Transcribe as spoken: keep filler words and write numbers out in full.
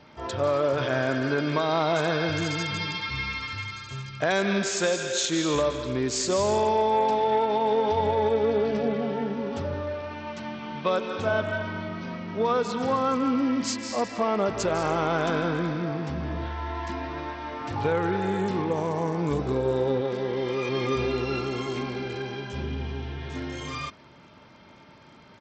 Her hand in mine and said she loved me so, but that was once upon a time, very long ago.